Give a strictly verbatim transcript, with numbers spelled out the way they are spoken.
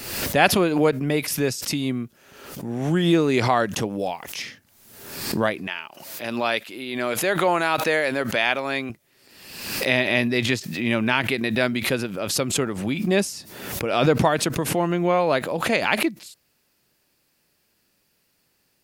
That's what, what makes this team really hard to watch right now. And, like, you know, if they're going out there and they're battling and, and they just, you know, not getting it done because of, of some sort of weakness, but other parts are performing well, like, okay, I could